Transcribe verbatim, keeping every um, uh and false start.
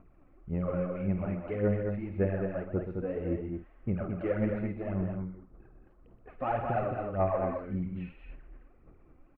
You know what I mean? Like, guarantee them, like, let's say, you know, guarantee them five thousand dollars each